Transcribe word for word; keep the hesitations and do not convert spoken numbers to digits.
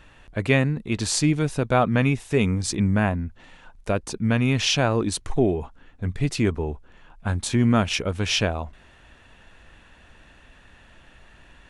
Again, it deceiveth about many things in man, that many a shell is poor and pitiable, and too much of a shell.